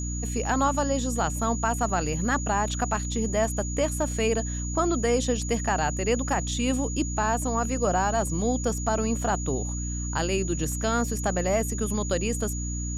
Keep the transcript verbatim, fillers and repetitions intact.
A nova legislação passa a valer na prática a partir desta terça-feira, quando deixa de ter caráter educativo e passam a vigorar as multas para o infrator. A lei do descanso estabelece que os motoristas